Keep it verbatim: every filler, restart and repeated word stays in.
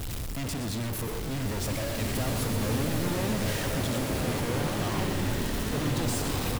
into this universe. Like I, I felt familiar in a way, which is really cool. Um, but we just